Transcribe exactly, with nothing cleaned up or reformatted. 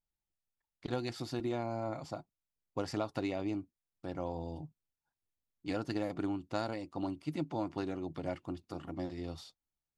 Creo que eso sería, o sea, por ese lado estaría bien, pero y ahora te quería preguntar, eh, ¿cómo en qué tiempo me podría recuperar con estos remedios?